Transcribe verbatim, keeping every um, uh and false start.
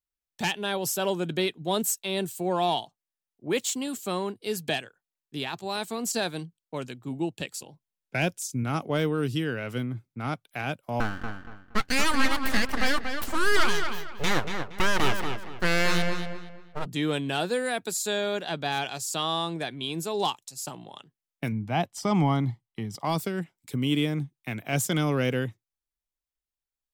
Pat and I will settle the debate once and for all. Which new phone is better, the Apple iPhone seven or the Google Pixel? That's not why we're here, Evan. Not at all. But I want to talk about fun. No, that is fun. We'll do another episode about a song that means a lot to someone. And that someone is author, comedian, and S N L writer